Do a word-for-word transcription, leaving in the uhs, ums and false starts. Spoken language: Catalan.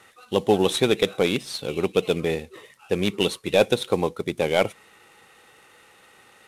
La població d'aquest país agrupa també temibles pirates com el capità Garf.